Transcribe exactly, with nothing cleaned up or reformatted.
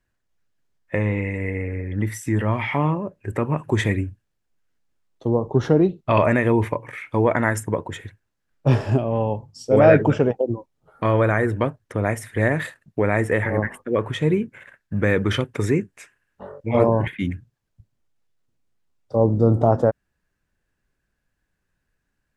آه نفسي راحة لطبق كشري. طبق كشري. اه انا غاوي فقر، هو انا عايز طبق كشري. اه بس لا، ولا الكشري حلو. اه ولا عايز بط ولا عايز فراخ ولا عايز اي حاجة، انا عايز اه. طبق كشري ب- بشطة زيت واقعد اكل اه. فيه. طب ده انت هتعمل